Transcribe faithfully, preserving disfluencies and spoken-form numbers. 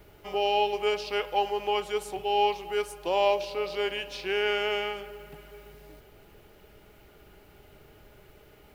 Молвиши о мнозе службе, ставши же рече.